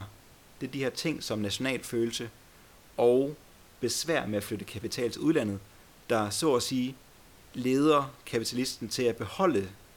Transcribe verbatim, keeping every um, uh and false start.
det er de her ting som national følelse og besvær med at flytte kapital til udlandet, der så at sige leder kapitalisten til at beholde